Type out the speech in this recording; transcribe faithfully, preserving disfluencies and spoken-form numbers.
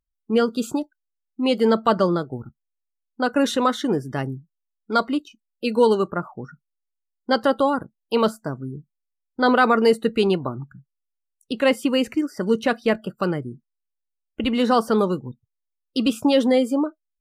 Мелкий снег медленно падал на город, на крыши машин и зданий, на плечи и головы прохожих, на тротуары и мостовые, на мраморные ступени банка, и красиво искрился в лучах ярких фонарей. Приближался Новый год, и бесснежная зима